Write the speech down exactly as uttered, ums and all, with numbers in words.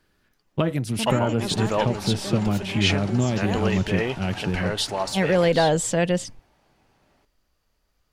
Like and subscribe. It helps us so much. You have no idea how much it actually helps. It really does. So just